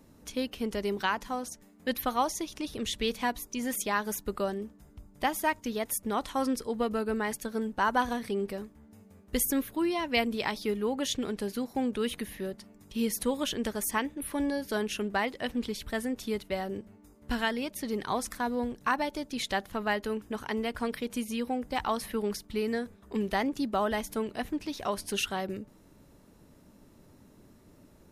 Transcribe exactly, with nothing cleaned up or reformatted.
Tilg hinter dem Rathaus wird voraussichtlich im Spätherbst dieses Jahres begonnen. Das sagte jetzt Nordhausens Oberbürgermeisterin Barbara Rinke. Bis zum Frühjahr werden die archäologischen Untersuchungen durchgeführt. Die historisch interessanten Funde sollen schon bald öffentlich präsentiert werden. Parallel zu den Ausgrabungen arbeitet die Stadtverwaltung noch an der Konkretisierung der Ausführungspläne, um dann die Bauleistungen öffentlich auszuschreiben.